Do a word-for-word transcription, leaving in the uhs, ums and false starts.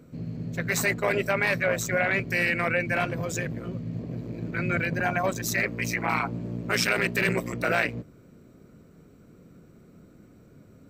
C'è questa incognita meteo che sicuramente non renderà le cose più non renderà le cose semplici, ma noi ce la metteremo tutta, dai.